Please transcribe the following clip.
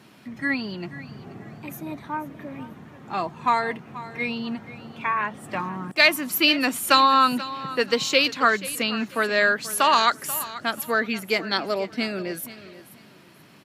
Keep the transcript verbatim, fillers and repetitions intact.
Green. I said hard green. Oh, hard, green, cast on. You guys have seen the song that the Shaytards sing for their socks. That's where he's getting that little tune, is